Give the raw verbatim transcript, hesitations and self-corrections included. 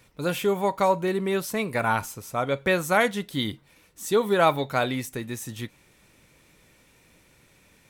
Mas achei o vocal dele meio sem graça, sabe? Apesar de que, se eu virar vocalista e decidir